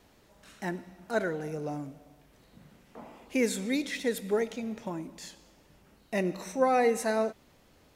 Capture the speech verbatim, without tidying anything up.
and utterly alone. He has reached his breaking point and cries out,